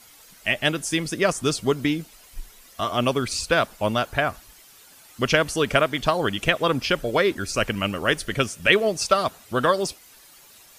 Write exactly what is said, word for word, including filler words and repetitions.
And it seems that, yes, this would be a- another step on that path, which absolutely cannot be tolerated. You can't let them chip away at your Second Amendment rights because they won't stop, regardless